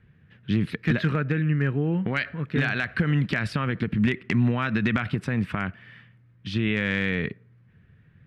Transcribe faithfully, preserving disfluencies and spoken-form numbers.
J'ai fait que la, tu rodais le numéro? Ouais, okay. la, la communication avec le public. Et moi, de débarquer de scène et de faire... J'ai... Euh,